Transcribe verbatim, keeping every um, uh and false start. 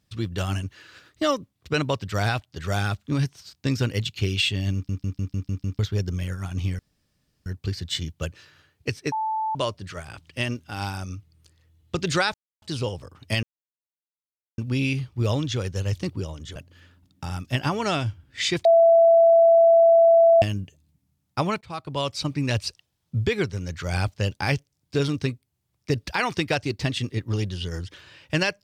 we've done. And, you know, it's been about the draft, the draft, you know, it's things on education. Of course, we had the mayor on here, or police chief, but it's, it's about the draft. And, um, but the draft is over, and we, we all enjoyed that. I think we all enjoyed it. Um, and I want to shift, and I want to talk about something that's bigger than the draft that I doesn't think that I don't think got the attention it really deserves, and that